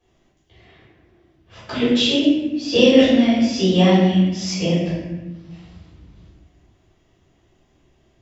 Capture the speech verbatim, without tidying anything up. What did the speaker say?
включи северное сияние свет